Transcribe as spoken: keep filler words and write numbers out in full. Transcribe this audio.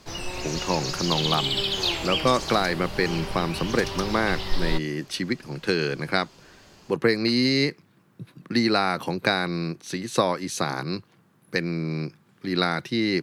หงส์ทองขนองลำแล้วก็กลายมาเป็นความสำเร็จมากๆในชีวิตของเธอนะครับบทเพลงนี้ลีลาของการสีซออีสานเป็นลีลาที่